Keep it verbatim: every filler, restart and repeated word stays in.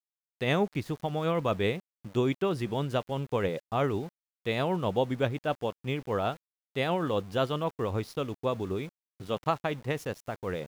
তেওঁ কিছু সময়ৰ বাবে দ্বৈত জীৱন যাপন কৰে আৰু তেওঁৰ নৱবিবাহিতা পত্নীৰ পৰা তেওঁৰ লজ্জাজনক ৰহস্য লুকুৱাবলৈ যথাসাধ্যে চেষ্টা কৰে।